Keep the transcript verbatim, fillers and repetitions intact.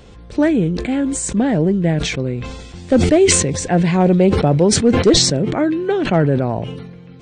playing and smiling naturally. The basics of how to make bubbles with dish soap are not hard at all.